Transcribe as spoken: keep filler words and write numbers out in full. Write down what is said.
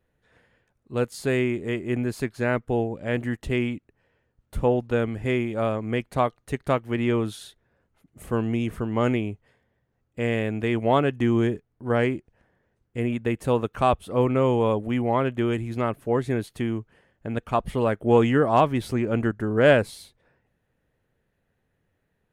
let's say in this example, Andrew Tate told them, hey, uh, make talk TikTok videos for me for money, and they want to do it, right? And he, they tell the cops, oh no, uh, we want to do it, he's not forcing us to. And the cops are like, well, you're obviously under duress.